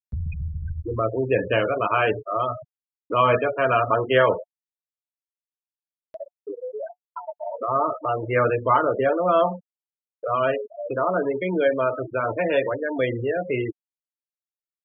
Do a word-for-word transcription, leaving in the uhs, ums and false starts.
nhưng mà cũng chèn chèo rất là hay đó. Rồi tiếp theo là bằng kiều. Đó, bằng kiều thì quá nổi tiếng đúng không? Rồi thì đó là những cái người mà thuộc dạng thế hệ của anh em mình nhé, thì